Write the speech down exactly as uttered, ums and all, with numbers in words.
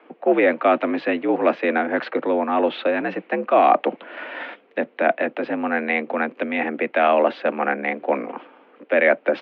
kuvien kaatamisen juhla siinä yhdeksänkymmentäluvun alussa ja ne sitten kaatu. Että, että semmoinen niin kuin, että miehen pitää olla semmoinen niin kuin periaatteessa